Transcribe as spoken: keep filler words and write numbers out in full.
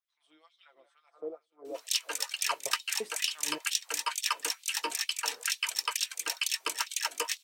Sube bajo la consola sola.